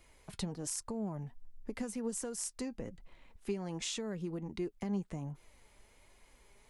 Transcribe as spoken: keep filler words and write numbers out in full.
laughed him to scorn because he was so stupid, feeling sure he wouldn't do anything.